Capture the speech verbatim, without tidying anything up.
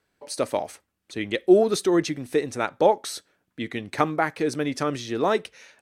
stuff off. So you can get all the storage you can fit into that box. You can come back as many times as you like.